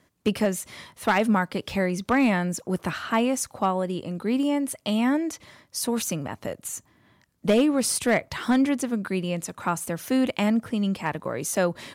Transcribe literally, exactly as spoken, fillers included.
because Thrive Market carries brands with the highest quality ingredients and sourcing methods. They restrict hundreds of ingredients across their food and cleaning categories. So